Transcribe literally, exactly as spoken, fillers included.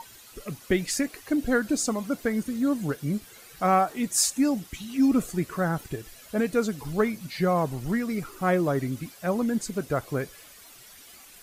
basic compared to some of the things that you have written, uh, it's still beautifully crafted. And it does a great job really highlighting the elements of a ducklet